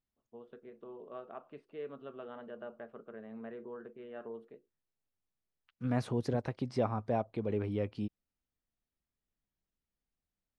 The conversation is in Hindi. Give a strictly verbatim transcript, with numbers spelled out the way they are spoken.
हो सके तो अ, आप किसके मतलब लगाना ज़्यादा प्रेफर कर रहे हैं, मैरीगोल्ड के या रोज़ के? मैं सोच रहा था कि जहाँ पे आपके बड़े भैया की